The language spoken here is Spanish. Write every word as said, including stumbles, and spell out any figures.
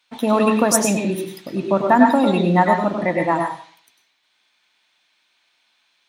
que eólico esté implícito y por tanto eliminado por brevedad.